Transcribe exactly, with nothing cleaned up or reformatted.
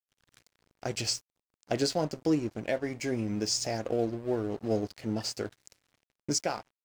I just, I just want to believe in every dream this sad old world can muster. This guy,